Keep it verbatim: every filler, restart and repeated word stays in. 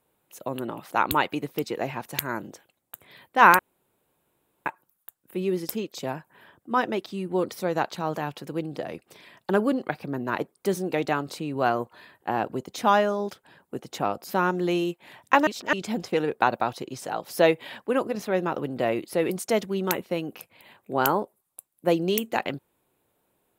It's on and off. That might be the fidget they have to hand. That, for you as a teacher, might make you want to throw that child out of the window. And I wouldn't recommend that. It doesn't go down too well uh, with the child, with the child's family, and you tend to feel a bit bad about it yourself. So we're not going to throw them out the window. So instead we might think, well, they need that